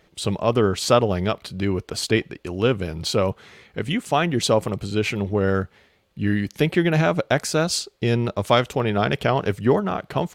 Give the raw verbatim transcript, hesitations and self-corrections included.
some other settling up to do with the state that you live in. So if you find yourself in a position where you think you're going to have excess in a five twenty-nine account, if you're not comfortable